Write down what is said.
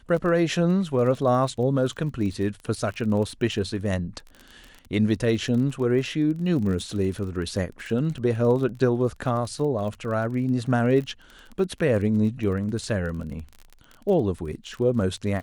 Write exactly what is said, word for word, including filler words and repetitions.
Preparations were at last almost completed for such an auspicious event. Invitations were issued numerously for the reception, to be held at Dilworth Castle after Irene's marriage, but sparingly during the ceremony, all of which were mostly